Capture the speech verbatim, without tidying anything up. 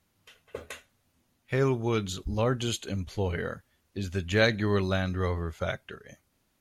Halewood's largest employer is the Jaguar Land Rover factory.